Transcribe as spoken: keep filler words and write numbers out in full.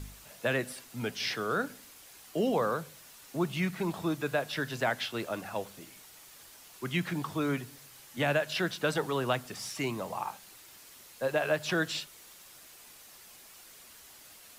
that it's mature? Or would you conclude that that church is actually unhealthy? Would you conclude, yeah, that church doesn't really like to sing a lot. That, that, that church